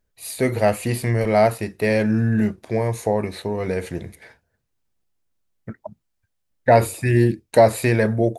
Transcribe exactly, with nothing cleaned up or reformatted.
Ce graphisme-là, c'était le point fort de Solo Leveling. Casser, casser les beaux